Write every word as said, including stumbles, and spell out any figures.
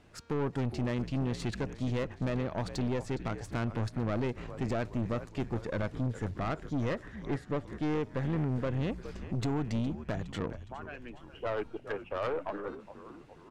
Expo twenty nineteen ने शिरकत की है। मैंने ऑस्ट्रेलिया से पाकिस्तान पहुंचने वाले तिजारती वफ्द के कुछ अरकान से बात की है। इस वफ्द के पहले मेंबर हैं जो डी पेट्रो।